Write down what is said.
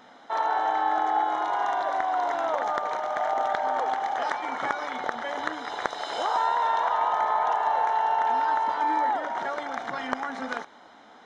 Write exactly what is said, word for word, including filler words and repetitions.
Captain Kelly from Beirut. And last time we were here, Kelly was playing horns with us.